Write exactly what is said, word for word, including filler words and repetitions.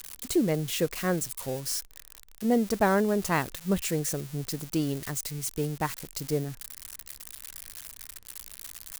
The two men shook hands, of course, and then De Baron went out, muttering something to the Dean as to his being back to dinner.